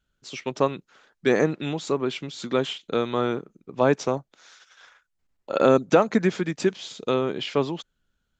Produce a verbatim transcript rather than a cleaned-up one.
so spontan beenden muss, aber ich müsste gleich äh, mal weiter. Äh, danke dir für die Tipps. Äh, ich versuche